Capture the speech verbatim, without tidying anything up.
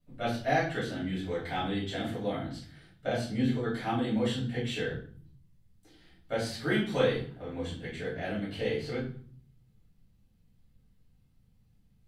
Best Actress in a Musical or Comedy, Jennifer Lawrence. Best Musical or Comedy Motion Picture. Best Screenplay of a Motion Picture, Adam McKay. So it